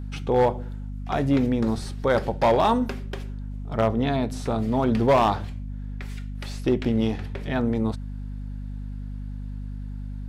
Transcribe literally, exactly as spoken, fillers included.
что один минус p пополам равняется ноль целых две десятых в степени n минус